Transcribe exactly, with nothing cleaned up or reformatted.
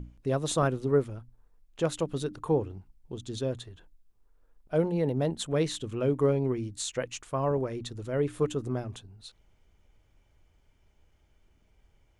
The other side of the river, just opposite the cordon, was deserted. Only an immense waste of low-growing reeds stretched far away to the very foot of the mountains.